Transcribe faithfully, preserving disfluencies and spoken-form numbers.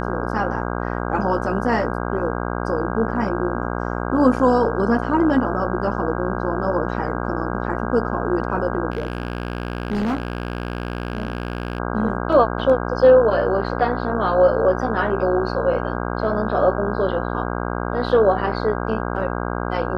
留下来，然后咱们再就走一步看一步嘛。如果说我在他那边找到比较好的工作，那我还可能还是会考虑他的这个国家。你呢？嗯，对我来说，其实我我是单身嘛，我我在哪里都无所谓的，只要能找到工作就好。但是我还是倾向于在英